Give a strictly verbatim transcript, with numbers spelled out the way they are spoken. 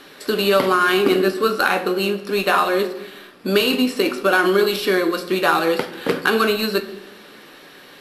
Studio line, and this was, I believe, three dollars, maybe six, but I'm really sure it was three dollars. I'm going to use a